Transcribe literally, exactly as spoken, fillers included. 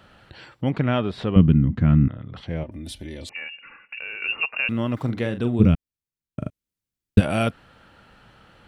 ممكن هذا السبب إنه كان الخيار بالنسبة لي أصلا، إنه أنا كنت قاعد أدور أداءات